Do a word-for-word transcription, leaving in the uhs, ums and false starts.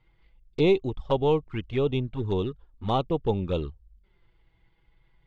এই উৎসৱৰ তৃতীয় দিনটো হ'ল মাট্টু পোঙ্গল।